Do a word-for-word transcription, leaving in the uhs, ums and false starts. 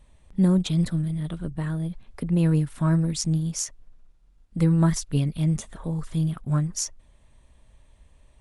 No gentleman out of a ballad could marry a farmer's niece. There must be an end to the whole thing at once.